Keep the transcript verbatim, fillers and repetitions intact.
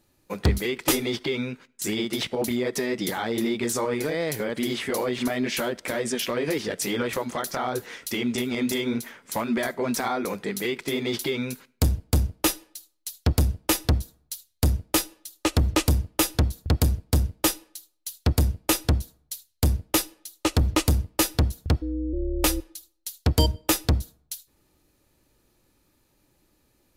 Und den Weg, den ich ging, seht, ich probierte die heilige Säure. Hört, wie ich für euch meine Schaltkreise steuere. Ich erzähl euch vom Fraktal, dem Ding im Ding, von Berg und Tal und dem Weg, den ich ging.